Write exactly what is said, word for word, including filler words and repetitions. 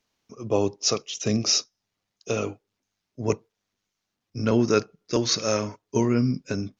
about such things uh, would know that those are Urim and